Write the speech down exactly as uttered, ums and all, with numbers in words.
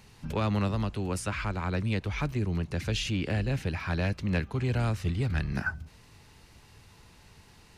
ومنظمة الصحة العالمية تحذر من تفشي آلاف الحالات من الكوليرا في اليمن.